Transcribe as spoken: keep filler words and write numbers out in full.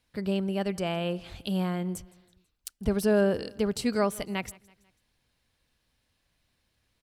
game the other day, and there was a there were two girls sitting next